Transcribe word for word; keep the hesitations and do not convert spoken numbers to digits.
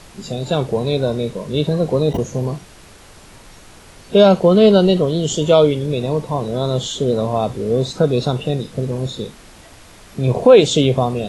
以前像国内的那种，你以前在国内读书吗？对啊，国内的那种应试教育，你每年会考很多样的试的话，比如特别像偏理科的东西，你会是一方面，